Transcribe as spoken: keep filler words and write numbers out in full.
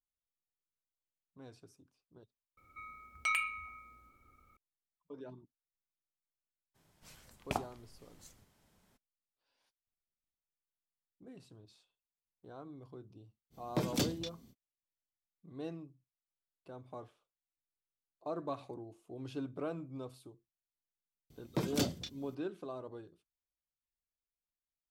ماشي يا سيدي، ماشي. خد يا عم، خد يا عم السؤال ده. ماشي ماشي يا عم، خد دي عربية من كام حرف؟ أربع حروف، ومش البراند نفسه، اللي هي موديل في العربية.